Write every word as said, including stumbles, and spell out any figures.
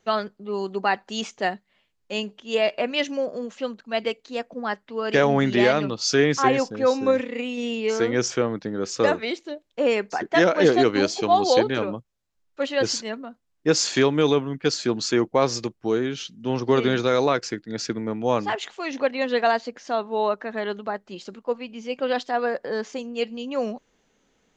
John- do, do Batista, em que é, é mesmo um filme de comédia que é com um ator Que é um indiano. indiano? Sim, sim, Ai, o que sim, eu me sim. Sim, rio. esse filme é muito Já engraçado. viste? É, pá, Sim, Eu, tanto, mas eu, eu vi tanto um esse como filme no o outro. cinema. Depois ver ao Esse, cinema. esse filme, eu lembro-me que esse filme saiu quase depois de uns Guardiões Sim. da Galáxia, que tinha sido no mesmo ano. Sabes que foi os Guardiões da Galáxia que salvou a carreira do Batista? Porque ouvi dizer que ele já estava eh, sem dinheiro nenhum.